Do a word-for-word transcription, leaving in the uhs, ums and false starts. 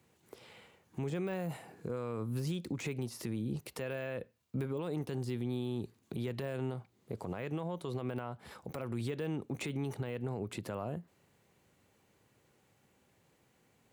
Můžeme vzít učednictví, které by bylo intenzivní jeden jako na jednoho, to znamená opravdu jeden učedník na jednoho učitele.